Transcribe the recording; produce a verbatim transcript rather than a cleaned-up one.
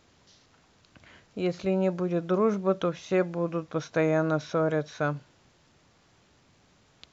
Если не будет дружбы, то все будут постоянно ссориться.